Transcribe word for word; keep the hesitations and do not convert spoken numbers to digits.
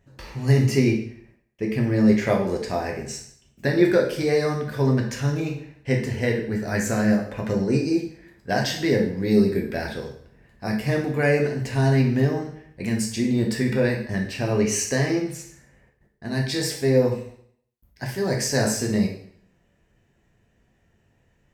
Plenty that can really trouble the Tigers. Then you've got Keaon Koloamatangi head-to-head with Isaiah Papali'i. That should be a really good battle. Uh, Campbell Graham and Taane Milne against Junior Tupou and Charlie Staines. And I just feel, I feel like South Sydney,